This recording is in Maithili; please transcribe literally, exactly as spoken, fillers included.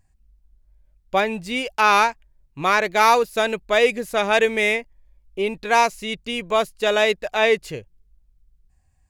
पणजी आ मार्गाव सन पैघ शहरमे इंट्रा सिटी बस चलैत अछि।